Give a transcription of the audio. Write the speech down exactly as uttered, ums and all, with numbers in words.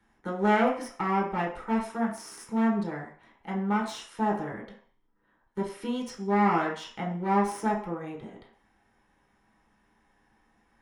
The legs are by preference slender and much feathered, the feet large and well separated.